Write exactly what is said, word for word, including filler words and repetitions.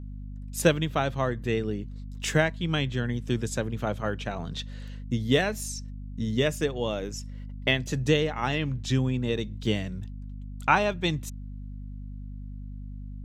seventy-five Hard Daily, tracking my journey through the seventy-five Hard Challenge. Yes, yes it was. And today I am doing it again. I have been... T-